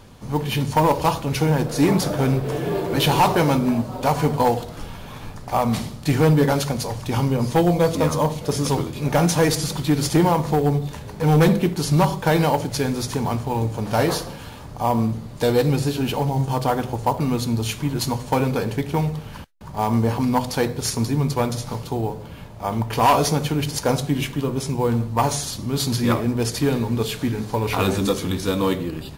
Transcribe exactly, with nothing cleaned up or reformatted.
wirklich in voller Pracht und Schönheit sehen zu können, welche Hardware man dafür braucht, ähm, die hören wir ganz, ganz oft. Die haben wir im Forum ganz, ganz ja, oft. Das ist auch ein ganz heiß diskutiertes Thema im Forum. Im Moment gibt es noch keine offiziellen Systemanforderungen von D I C E. Ähm, da werden wir sicherlich auch noch ein paar Tage drauf warten müssen. Das Spiel ist noch voll in der Entwicklung. Ähm, wir haben noch Zeit bis zum siebenundzwanzigsten Oktober. Ähm, klar ist natürlich, dass ganz viele Spieler wissen wollen, was müssen sie ja. investieren, um das Spiel in voller Schönheit. Alle sind natürlich sehr neugierig.